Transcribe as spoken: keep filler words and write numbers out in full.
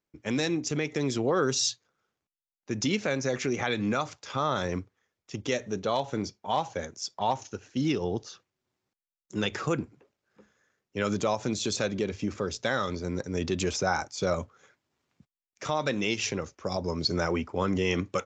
And then to make things worse, the defense actually had enough time to get the Dolphins offense off the field, and they couldn't. You know, the Dolphins just had to get a few first downs, and, and they did just that. So combination of problems in that week one game, but